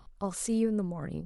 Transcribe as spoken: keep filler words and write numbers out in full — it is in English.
I'll see you in the morning.